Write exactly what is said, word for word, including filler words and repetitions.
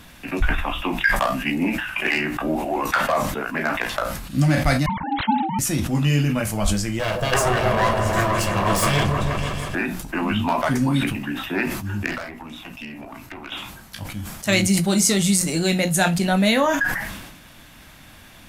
Nous sommes tous capables de venir pour être capables de mener l'enquête. Non, mais pas bien. C'est le premier élément d'information, c'est qu'il y a heureusement, pas de policiers qui sont blessés et pas de policiers qui sont morts. Ça veut dire que les policiers juste remettent des armes qui n'ont pas.